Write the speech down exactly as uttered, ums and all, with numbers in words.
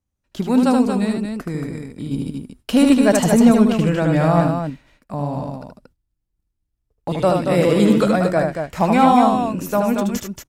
기본적으로는 그 이 K리그가 자생력을 기르려면 어 어떤 예, 그러니까 경영성을 좀